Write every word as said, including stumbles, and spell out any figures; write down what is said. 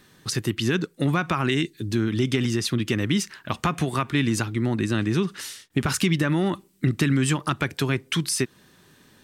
Pour cet épisode, on va parler de légalisation du cannabis. Alors, pas pour rappeler les arguments des uns et des autres, mais parce qu'évidemment, une telle mesure impacterait toute cette